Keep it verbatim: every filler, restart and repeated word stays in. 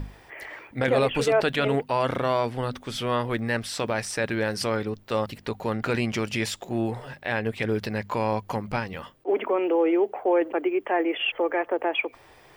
Megalapozott a gyanú arra vonatkozóan, hogy nem szabályszerűen zajlott a TikTokon Călin Georgescu elnökjelöltének a kampánya? Úgy gondoljuk, hogy a digitális szolgáltatások